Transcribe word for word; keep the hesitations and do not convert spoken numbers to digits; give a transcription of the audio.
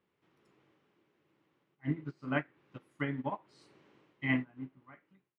I need to select the frameworks and I need to right click